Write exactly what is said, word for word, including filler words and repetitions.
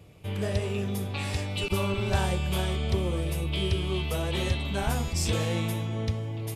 You don't like my point of view, but it's not same.